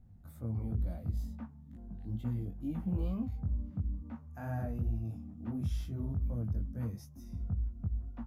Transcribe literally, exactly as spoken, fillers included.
from you guys. Enjoy your evening. I wish you all the best.